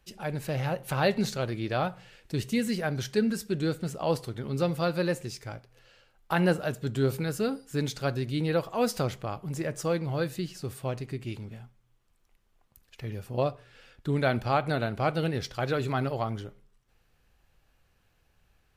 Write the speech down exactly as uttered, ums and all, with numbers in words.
eine Verhaltensstrategie dar, durch die sich ein bestimmtes Bedürfnis ausdrückt, in unserem Fall Verlässlichkeit. Anders als Bedürfnisse sind Strategien jedoch austauschbar und sie erzeugen häufig sofortige Gegenwehr. Stell dir vor, du und dein Partner, deine Partnerin, ihr streitet euch um eine Orange.